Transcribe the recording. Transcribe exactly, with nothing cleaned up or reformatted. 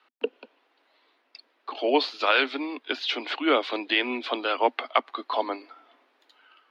Groß Salven ist schon früher von denen von der Ropp abgekommen.